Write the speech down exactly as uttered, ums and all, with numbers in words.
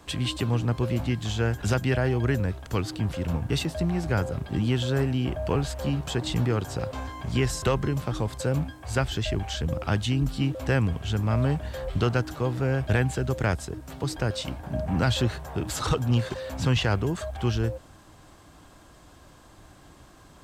Oczywiście można powiedzieć, że zabierają rynek polskim firmom. Ja się z tym nie zgadzam. Jeżeli polski przedsiębiorca jest dobrym fachowcem, zawsze się utrzyma. A dzięki temu, że mamy dodatkowe ręce do pracy w postaci naszych wschodnich sąsiadów, którzy